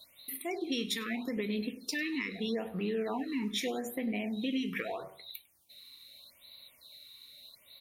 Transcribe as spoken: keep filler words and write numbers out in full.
Then he joined the Benedictine Abbey of Beuron and chose the name Willibrord.